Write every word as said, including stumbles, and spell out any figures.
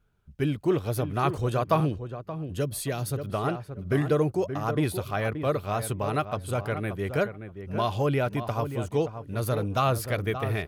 بالکل غضبناک ہو جاتا ہوں جب سیاست دان بلڈروں کو آبی ذخائر پر غاصبانہ قبضہ کرنے دے کر ماحولیاتی تحفظ کو نظر انداز کر دیتے ہیں۔